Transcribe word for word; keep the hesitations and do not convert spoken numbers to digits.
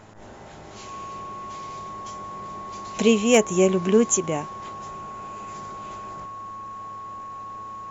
привет я люблю тебя